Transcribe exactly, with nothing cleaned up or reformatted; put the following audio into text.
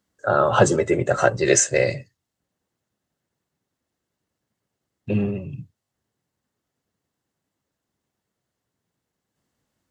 あの、始めてみた感じですね。うん。